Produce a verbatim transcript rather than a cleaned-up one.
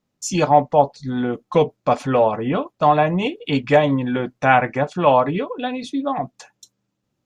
Messi remporte le Coppa Florio dans l'année et gagne le Targa Florio l'année suivante.